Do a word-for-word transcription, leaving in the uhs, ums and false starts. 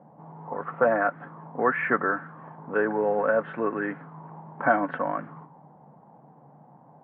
or fat or sugar, they will absolutely pounce on.